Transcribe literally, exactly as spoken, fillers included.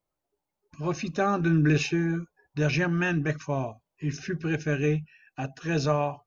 Profitant d'une blessure de Jermaine Beckford, il fut préféré à Trésor